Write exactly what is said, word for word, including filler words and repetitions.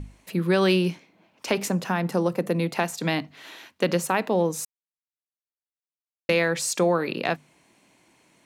If you really take some time to look at the New Testament, the disciples, their story of